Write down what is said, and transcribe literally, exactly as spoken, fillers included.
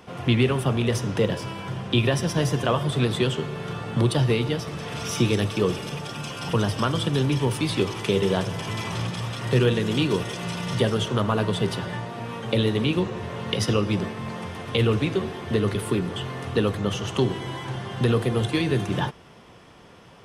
Vivieron familias enteras y gracias a ese trabajo silencioso, muchas de ellas siguen aquí hoy, con las manos en el mismo oficio que heredaron. Pero el enemigo ya no es una mala cosecha. El enemigo es el olvido. El olvido de lo que fuimos, de lo que nos sostuvo, de lo que nos dio identidad.